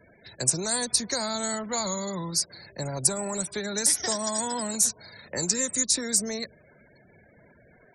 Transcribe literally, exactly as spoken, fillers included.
And tonight you got a rose, and I don't want to feel its thorns. And if you choose me,